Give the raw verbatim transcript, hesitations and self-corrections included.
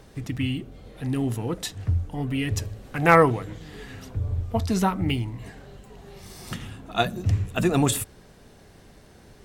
to be a no vote, albeit a narrow one. What does that mean? I, I think the most